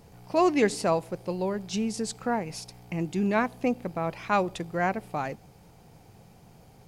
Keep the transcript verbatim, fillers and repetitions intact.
Clothe yourself with the Lord Jesus Christ, and do not think about how to gratify